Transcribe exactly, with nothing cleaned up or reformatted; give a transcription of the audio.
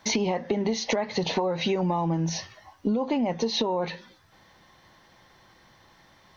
He had been distracted for a few moments, looking at the sword.